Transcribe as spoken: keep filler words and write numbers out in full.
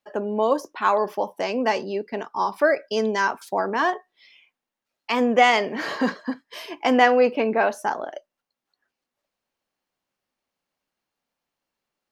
the most powerful thing that you can offer in that format. And then, and then we can go sell it.